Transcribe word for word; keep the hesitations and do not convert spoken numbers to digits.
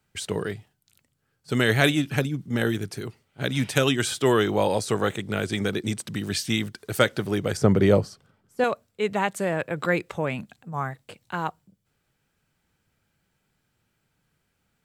story. So, Mary, how do you how do you marry the two? How do you tell your story while also recognizing that it needs to be received effectively by somebody else? So it, that's a, a great point, Mark. Uh,